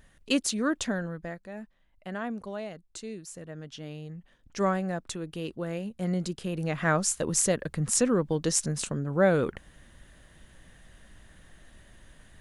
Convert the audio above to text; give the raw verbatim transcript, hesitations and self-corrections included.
"It's your turn, Rebecca, and I'm glad, too," said Emma Jane, drawing up to a gateway and indicating a house that was set a considerable distance from the road.